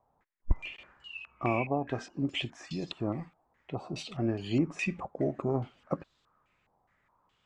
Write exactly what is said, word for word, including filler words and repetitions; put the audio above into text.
Aber das impliziert ja, dass es eine reziproke Abhängigkeit